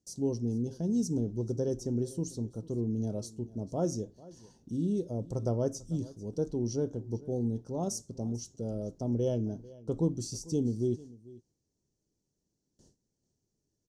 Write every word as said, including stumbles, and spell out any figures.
сложные механизмы благодаря тем ресурсам, которые у меня растут на базе, и а, продавать их. Вот это уже как бы полный класс, потому что там реально, в какой бы системе вы